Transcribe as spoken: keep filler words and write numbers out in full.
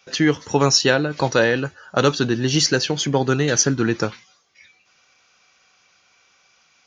La législature provinciale, quant à elle, adopte des législations subordonnées à celles de l'État.